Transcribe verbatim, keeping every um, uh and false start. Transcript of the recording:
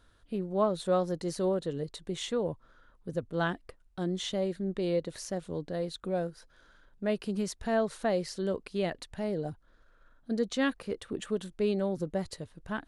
He was rather disorderly, to be sure, with a black, unshaven beard of several days' growth, making his pale face look yet paler, and a jacket which would have been all the better for